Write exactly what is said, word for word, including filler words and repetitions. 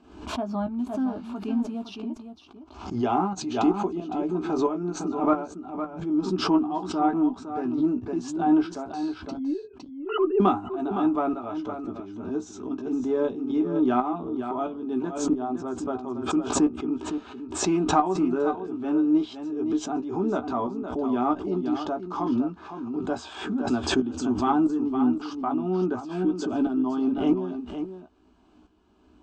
Versäumnisse, vor denen sie jetzt steht? Ja, sie steht vor ihren eigenen Versäumnissen, aber, aber wir müssen schon auch sagen, Berlin ist eine Stadt, die immer eine Einwandererstadt gewesen ist und in der in jedem Jahr, vor allem in den letzten Jahren seit zweitausendfünfzehn, Zehntausende, wenn nicht bis an die hunderttausend pro Jahr in die Stadt kommen. Und das führt natürlich zu wahnsinnigen Spannungen, das führt zu einer neuen Enge.